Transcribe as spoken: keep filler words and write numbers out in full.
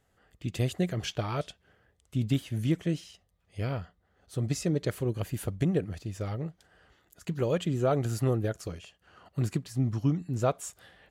Die Technik am Start, die dich wirklich, ja, so ein bisschen mit der Fotografie verbindet, möchte ich sagen. Es gibt Leute, die sagen, das ist nur ein Werkzeug. Und es gibt diesen berühmten Satz,